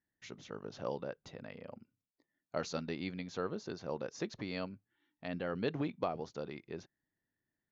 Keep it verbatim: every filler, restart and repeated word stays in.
worship service held at ten A M Our Sunday evening service is held at six P M and our midweek Bible study is